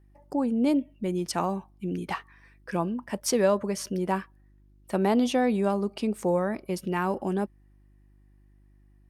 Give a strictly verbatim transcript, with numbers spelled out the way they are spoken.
맡고 있는 매니저입니다. 그럼 같이 외워보겠습니다. The manager you are looking for is now on a